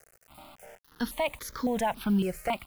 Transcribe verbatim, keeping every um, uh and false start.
Effects called up from the Effect